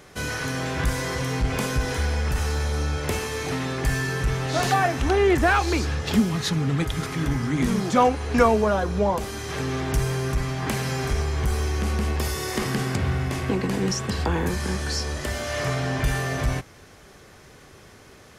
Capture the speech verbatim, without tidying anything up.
Somebody please help me! You want someone to make you feel real. You don't know what I want. You're gonna miss the fireworks.